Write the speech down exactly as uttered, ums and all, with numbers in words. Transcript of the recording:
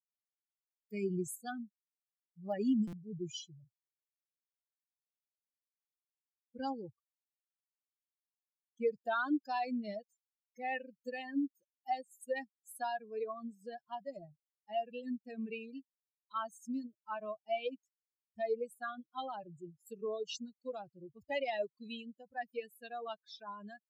Тейлисан во имя будущего. Пролог. Киртан кайнет, кертрент эссе сарварионзе аде, эрлин темриль, асмин ароэйт, Тейлисан Аларди, срочно к куратору. Повторяю, Квинта, профессора Лакшана,